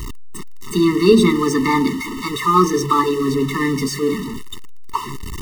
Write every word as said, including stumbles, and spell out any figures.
The invasion was abandoned, and Charles's body was returned to Sweden.